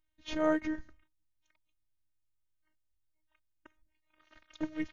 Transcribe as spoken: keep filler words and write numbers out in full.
the charger. And we